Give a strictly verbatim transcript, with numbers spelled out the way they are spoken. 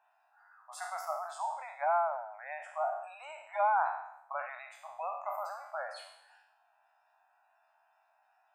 os sequestradores obrigaram o médico a ligar para a gerente do banco para fazer um empréstimo.